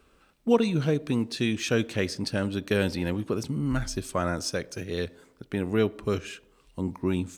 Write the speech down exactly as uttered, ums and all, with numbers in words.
What are you hoping to showcase in terms of Guernsey? You know, we've got this massive finance sector here. There's been a real push on green